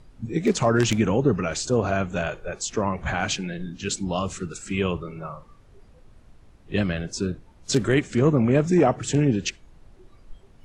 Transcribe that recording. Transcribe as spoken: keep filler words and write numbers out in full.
it gets harder as you get older, but I still have that, that strong passion and just love for the field. And uh, yeah, man, it's a it's a great field, and we have the opportunity to